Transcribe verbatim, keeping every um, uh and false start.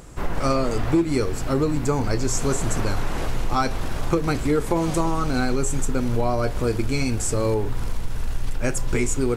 uh, videos. I really don't. I just listen to them. I put my earphones on and I listen to them while I play the game. So that's basically what